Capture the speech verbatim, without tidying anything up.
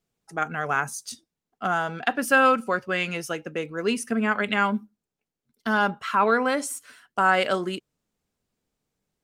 about in our last um, episode. Fourth Wing is like the big release coming out right now. Uh, Powerless by Elite